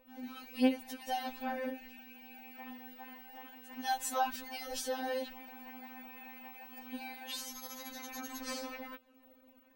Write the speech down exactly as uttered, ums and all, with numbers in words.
Hit it through that part. And that's locked from the other side. Here's